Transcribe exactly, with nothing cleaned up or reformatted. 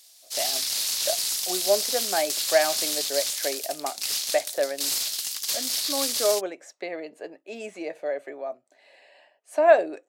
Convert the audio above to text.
down. We wanted to make browsing the directory a much better and, and more enjoyable experience and easier for everyone. So